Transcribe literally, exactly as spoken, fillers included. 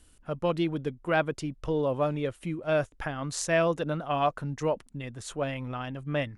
Her body, with the gravity pull of only a few earth pounds, sailed in an arc and dropped near the swaying line of men.